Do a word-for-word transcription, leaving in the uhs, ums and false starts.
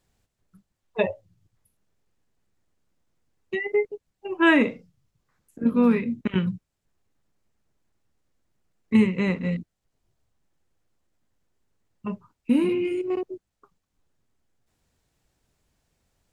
はい。はい。すごい。うん。ええ、ええ、ええ。あ、へえ。